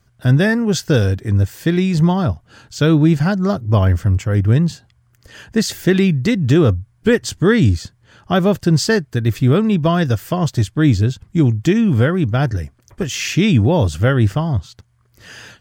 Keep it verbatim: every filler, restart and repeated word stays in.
and then was third in the Fillies Mile, so we've had luck buying from Tradewinds. This filly did do a bit's breeze. I've often said that if you only buy the fastest breezers, you'll do very badly, but she was very fast.